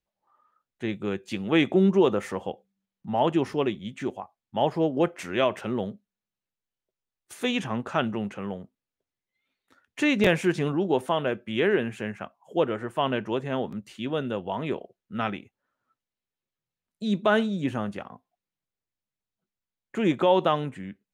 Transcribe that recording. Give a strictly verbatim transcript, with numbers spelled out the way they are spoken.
这个警卫工作的时候，毛就说了一句话，毛说我只要陈龙，非常看重陈龙。这件事情如果放在别人身上，或者是放在昨天我们提问的网友那里，一般意义上讲，最高当局